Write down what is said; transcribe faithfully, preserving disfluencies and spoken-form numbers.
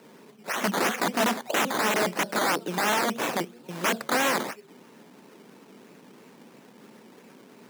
Израильцы,